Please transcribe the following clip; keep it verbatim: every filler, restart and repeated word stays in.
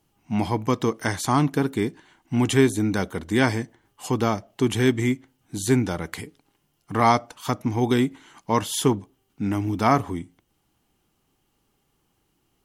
محبت و احسان کر کے مجھے زندہ کر دیا ہے، خدا تجھے بھی زندہ رکھے۔ رات ختم ہو گئی اور صبح نمودار ہوئی۔